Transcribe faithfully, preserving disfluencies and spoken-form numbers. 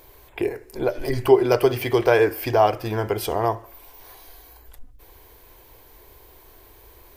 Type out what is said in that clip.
che la, il tuo- la tua difficoltà è fidarti di una persona, no?